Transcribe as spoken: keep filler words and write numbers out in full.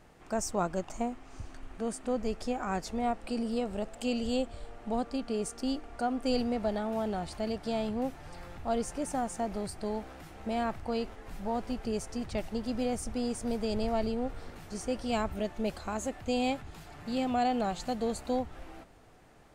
का स्वागत है। दोस्तों देखिए, आज मैं आपके लिए व्रत के लिए बहुत ही टेस्टी कम तेल में बना हुआ नाश्ता लेके आई हूँ। और इसके साथ साथ दोस्तों मैं आपको एक बहुत ही टेस्टी चटनी की भी रेसिपी इसमें देने वाली हूँ, जिसे कि आप व्रत में खा सकते हैं। ये हमारा नाश्ता दोस्तों